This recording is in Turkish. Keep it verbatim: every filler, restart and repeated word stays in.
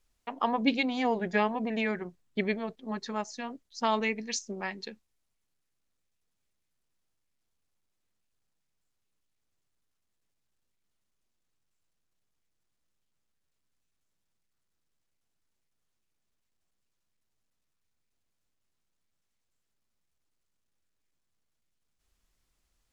Ama bir gün iyi olacağımı biliyorum gibi bir mot- motivasyon sağlayabilirsin bence.